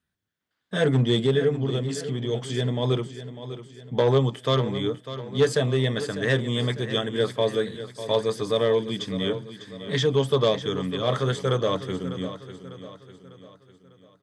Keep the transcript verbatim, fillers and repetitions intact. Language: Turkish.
Her gün diyor gelirim burada mis gibi diyor oksijenimi alırım, balığımı tutarım diyor. Yesem de yemesem de her gün yemek de yani biraz fazla fazlası zarar olduğu için diyor. Eşe dosta dağıtıyorum diyor, arkadaşlara dağıtıyorum diyor.